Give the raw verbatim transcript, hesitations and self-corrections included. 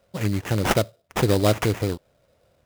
and you kind of step to the left of her